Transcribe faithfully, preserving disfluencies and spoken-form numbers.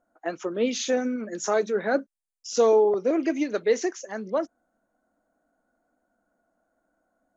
information inside your head. So they will give you the basics, and once